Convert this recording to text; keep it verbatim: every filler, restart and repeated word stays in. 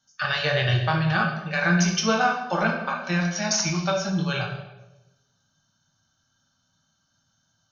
Anaiaren aipamena garrantzitsua da horren parte-hartzea ziurtatzen duelako.